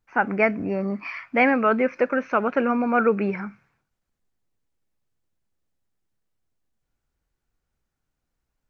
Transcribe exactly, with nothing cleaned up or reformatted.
فبجد يعني دايما بيقعدوا يفتكروا الصعوبات اللي هم مروا بيها.